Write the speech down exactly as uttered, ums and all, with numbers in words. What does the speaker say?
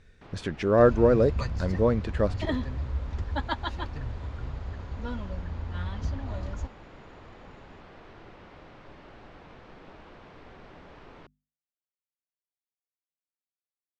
Mister Gerard Roylake, I'm going to trust you.